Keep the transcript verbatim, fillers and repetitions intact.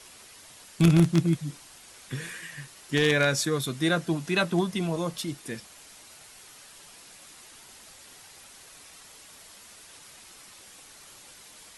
Qué gracioso. Tira tu, tira tus últimos dos chistes.